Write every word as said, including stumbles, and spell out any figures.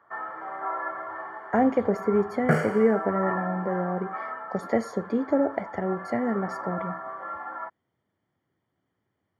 Anche questa edizione seguiva quella della Mondadori, con stesso titolo e traduzione della storia.